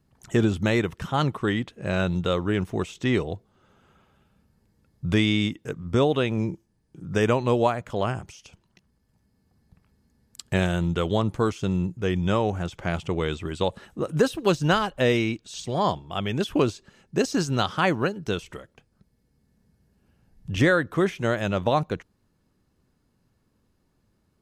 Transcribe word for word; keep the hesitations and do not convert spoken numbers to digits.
It is made of concrete and uh, reinforced steel. The building, they don't know why it collapsed. And uh, one person they know has passed away as a result. This was not a slum. I mean, this was this is in the high rent district. Jared Kushner and Ivanka